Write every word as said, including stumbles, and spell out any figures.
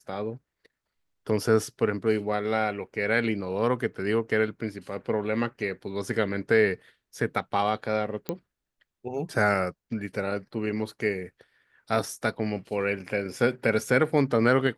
estado. Entonces, por ejemplo, igual a lo que era el inodoro, que te digo que era el principal problema, que pues básicamente se tapaba cada rato. O Ujú. sea, literal tuvimos que, hasta como por el tercer, tercer fontanero que